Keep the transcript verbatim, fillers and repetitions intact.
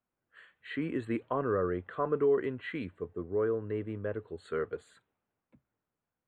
She is the Honorary Commodore-in-Chief of the Royal Navy Medical Service.